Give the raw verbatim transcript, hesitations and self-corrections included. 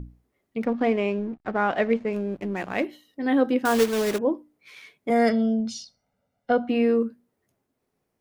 and complaining about everything in my life, and I hope you found it relatable, and hope you